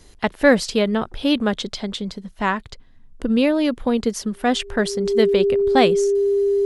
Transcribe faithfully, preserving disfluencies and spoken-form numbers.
At first he had not paid much attention to the fact, but merely appointed some fresh person to the vacant place.